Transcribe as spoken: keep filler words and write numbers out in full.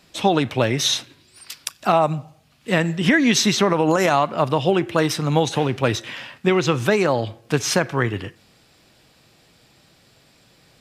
holy place. Um, and here you see sort of a layout of the holy place and the most holy place. There was a veil that separated it.